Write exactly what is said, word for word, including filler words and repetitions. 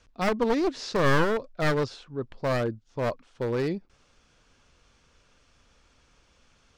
I believe so, Alice replied thoughtfully.